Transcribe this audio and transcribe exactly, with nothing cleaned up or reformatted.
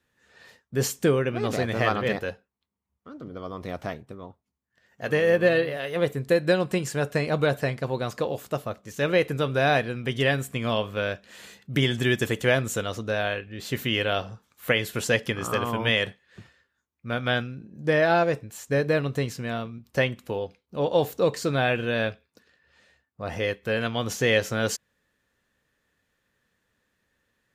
Det störde mig någonsin i helvete. Jag vet inte om det var någonting jag tänkte på. Ja, det, det, jag vet inte, det är någonting som jag, tänk, jag börjar tänka på ganska ofta faktiskt. Jag vet inte om det är en begränsning av uh, bildrutefrekvensen, alltså det är tjugofyra frames per second istället oh. för mer. Men, men det, jag vet inte, det, det är någonting som jag tänkt på. Och ofta också när, uh, vad heter det, när man ser sådana här